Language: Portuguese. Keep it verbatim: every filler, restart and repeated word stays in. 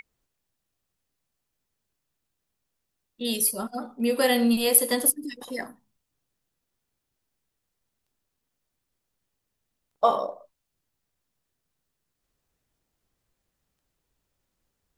Isso, aham. Mil Guarani é setenta centavos de real. Ó,